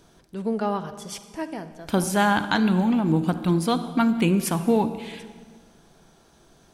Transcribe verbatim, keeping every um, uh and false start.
Thật ra ăn uống là một hoạt động rất mang tính xã hội.